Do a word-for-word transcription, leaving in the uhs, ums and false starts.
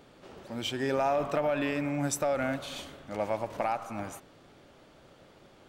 Quando eu cheguei lá, eu trabalhei num restaurante. Eu lavava prato, né?